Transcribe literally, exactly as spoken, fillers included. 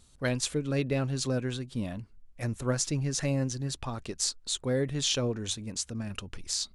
Ransford laid down his letters again, and thrusting his hands in his pockets, squared his shoulders against the mantelpiece.